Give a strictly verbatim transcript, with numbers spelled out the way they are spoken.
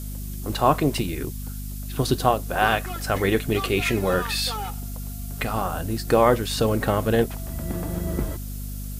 I'm talking to you. You're supposed to talk back. That's how radio communication works. God, these guards are so incompetent.